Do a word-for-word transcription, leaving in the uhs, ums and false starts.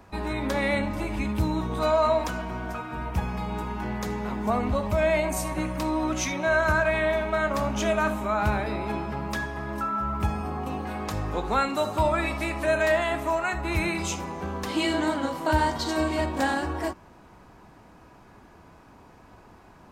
Dimentichi tutto quando pensi di cucinare ma non ce la fai, o quando poi ti telefono e dici io non lo faccio, riattacca.